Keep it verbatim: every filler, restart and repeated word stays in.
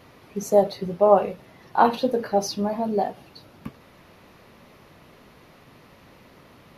he said to the boy, after the customer had left.